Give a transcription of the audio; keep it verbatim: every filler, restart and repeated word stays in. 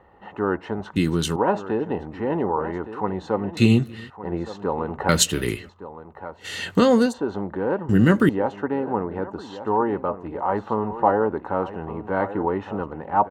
Durachinsky was arrested in January of twenty seventeen, and he's still in custody. Well, this isn't good. Remember yesterday when we had the story about the iPhone fire that caused an evacuation of an Apple